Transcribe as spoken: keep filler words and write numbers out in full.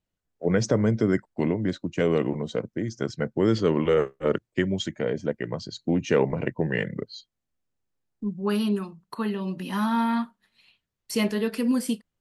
Honestamente, de Colombia he escuchado a algunos artistas. ¿Me puedes hablar qué música es la que más escucha o me recomiendas? Bueno, Colombia, siento yo que música.